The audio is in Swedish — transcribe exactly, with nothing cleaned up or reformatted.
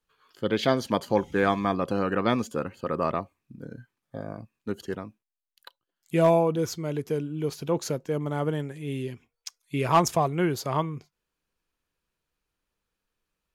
För det känns som att folk blir anmälda till höger och vänster för det där nu, eh, nu för tiden. Ja, och det som är lite lustigt också att jag menar, även in i, i hans fall nu så han